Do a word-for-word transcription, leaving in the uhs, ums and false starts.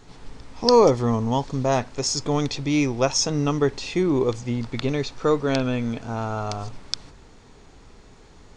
Hello everyone, welcome back. This is going to be lesson number two of the Beginners Programming uh,